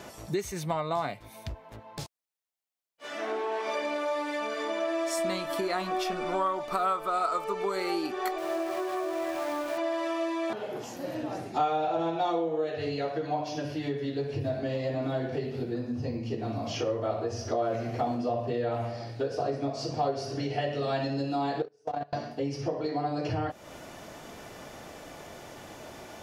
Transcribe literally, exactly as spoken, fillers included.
This is my life. Sneaky ancient royal pervert of the week. Uh, and I know already, I've been watching a few of you looking at me, and I know people have been thinking, I'm not sure about this guy as he comes up here. Looks like he's not supposed to be headlining the night. Looks like he's probably one of the characters.